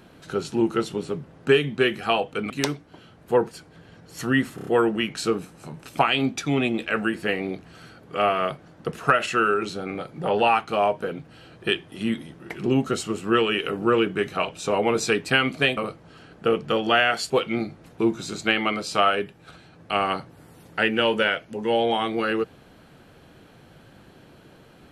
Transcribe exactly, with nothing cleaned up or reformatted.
because Lucas was a big, big help. And thank you for three, four weeks of fine-tuning everything, uh, the pressures and the lockup, and it. He Lucas was really a really big help. So I want to say, Tim, thank you. The the last putting Lucas's name on the side. Uh, I know that will go a long way with.